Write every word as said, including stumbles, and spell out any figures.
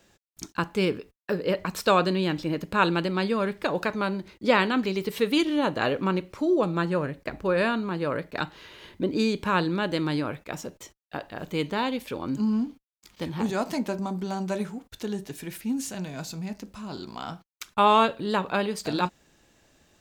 att, det, att staden egentligen heter Palma de Mallorca och att man hjärnan blir lite förvirrad där. Man är på Mallorca, på ön Mallorca, men i Palma de Mallorca, så att, att det är därifrån. Mm. Den här. Och jag tänkte att man blandar ihop det lite, för det finns en ö som heter Palma. Ja, la, just det. La,